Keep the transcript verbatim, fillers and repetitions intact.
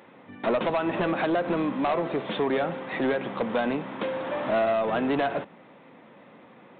هلا طبعا نحن محلاتنا معروفه في سوريا، حلويات القباني، آه وعندنا